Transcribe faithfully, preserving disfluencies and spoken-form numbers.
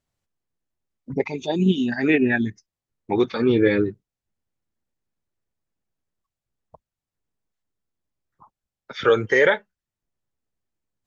ده كان في انهي انهي رياليتي؟ موجود في انهي رياليتي؟ فرونتيرا.